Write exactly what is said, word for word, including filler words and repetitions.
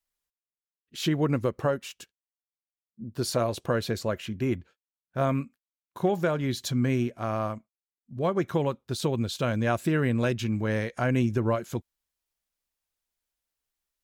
she wouldn't have approached the sales process like she did. Um, core values to me are why we call it the sword and the stone, the Arthurian legend where only the rightful